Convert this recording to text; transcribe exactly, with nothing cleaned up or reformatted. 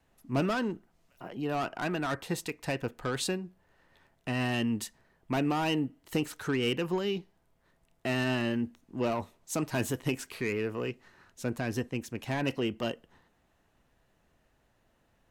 My mind, you know, I'm an artistic type of person, and my mind thinks creatively, and, well, sometimes it thinks creatively, sometimes it thinks mechanically, but